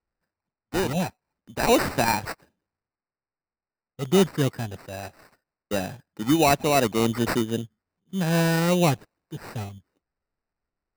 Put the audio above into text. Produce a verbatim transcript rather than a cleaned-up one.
Dude, yeah, that was fast. It did feel kind of fast. Yeah. Did you watch a lot of games this season? Nah, I watched some.